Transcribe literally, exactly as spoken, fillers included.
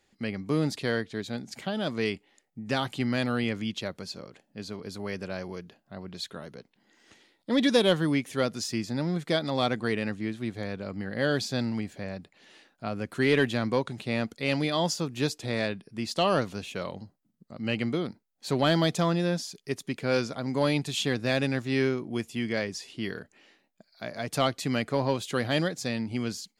Megan Boone's characters, and it's kind of a documentary of each episode is a, is a way that I would I would describe it. And we do that every week throughout the season, and we've gotten a lot of great interviews. We've had Amir Arison, we've had uh, the creator, John Bokenkamp, and we also just had the star of the show, uh, Megan Boone. So why am I telling you this? It's because I'm going to share that interview with you guys here. I, I talked to my co-host, Troy Heinrichs, and he was